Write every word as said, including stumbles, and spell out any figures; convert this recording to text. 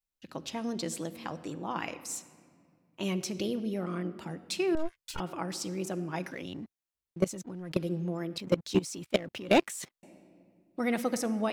challenges live healthy lives. And today we are on part two of our series on migraine. This is when we're getting more into the juicy therapeutics. We're going to focus on what